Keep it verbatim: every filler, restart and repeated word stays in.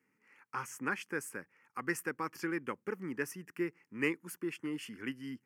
A snažte se, abyste patřili do první desítky nejúspěšnějších lidí